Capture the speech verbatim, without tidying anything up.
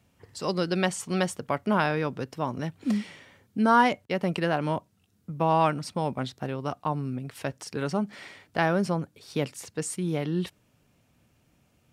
Så det meste, den mesteparten har jeg jo jobbet vanlig. Mm. Nei, jeg tenker det der med barn, småbarnsperiode, amming, fødsler og sånn, det er jo en sånn helt spesiell